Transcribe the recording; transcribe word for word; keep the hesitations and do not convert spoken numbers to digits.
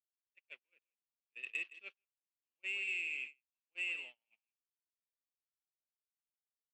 think I would. It, it took way, way long.